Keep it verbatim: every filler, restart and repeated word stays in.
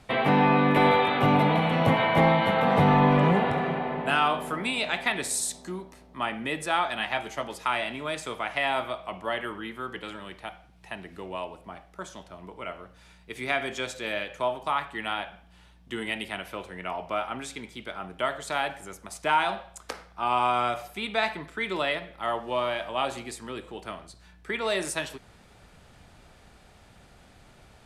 Now, for me, I kind of scoop my mids out and I have the trebles high anyway, so if I have a brighter reverb, it doesn't really tend to go well with my personal tone, but whatever. If you have it just at twelve o'clock, you're not doing any kind of filtering at all, but I'm just gonna keep it on the darker side because that's my style. Uh, feedback and pre-delay are what allows you to get some really cool tones. Pre-delay is essentially